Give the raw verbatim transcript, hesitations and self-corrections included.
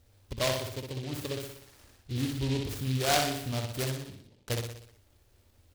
пытался что-то высрать, лишь бы вы посмеялись над тем, как